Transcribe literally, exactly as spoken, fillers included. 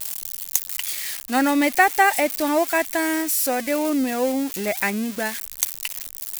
Nɔnɔmetata etɔ̃awo katã sɔ ɖe wo nɔewo ŋu le anyigba.